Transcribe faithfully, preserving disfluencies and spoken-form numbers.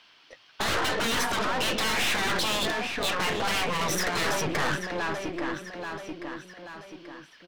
Guitar Shorty y Recuerdos Clásicas.